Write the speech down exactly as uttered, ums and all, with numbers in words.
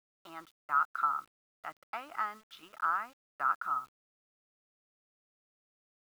angie dot com. That's A N G I dot com.